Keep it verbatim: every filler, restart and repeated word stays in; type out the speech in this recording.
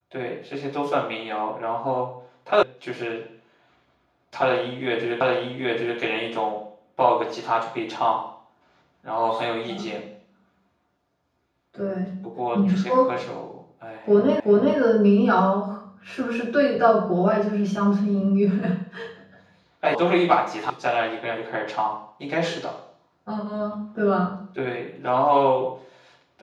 对，这些都算民谣。然后就是他的音乐，就是他的音乐，就是给人一种抱个吉他就可以唱，然后很有意境。对，不过你这些歌说手，哎，国内国内的民谣是不是对到国外就是乡村音乐？哎，都是一把吉他在那儿一个人就开始唱，应该是的。嗯嗯，对吧？对，然后